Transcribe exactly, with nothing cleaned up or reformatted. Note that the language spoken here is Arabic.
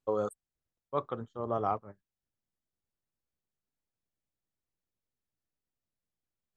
أو بفكر ان شاء الله العبها يعني.